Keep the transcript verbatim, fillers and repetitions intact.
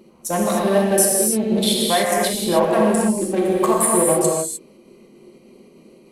Sandra hört das Singen nicht, weil sie mit lauter Musik über die Kopfhörer